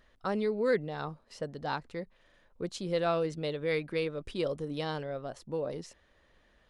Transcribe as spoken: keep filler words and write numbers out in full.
"On your word, now," said the doctor, which he had always made a very grave appeal to the honor of us boys.